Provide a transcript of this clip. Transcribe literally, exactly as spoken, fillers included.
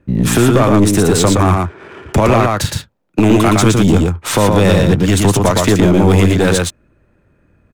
Fødevareministeriet, som har pålagt nogle grænseværdier for, hvad, hvad de her store tobaksfirmaer må hælde i deres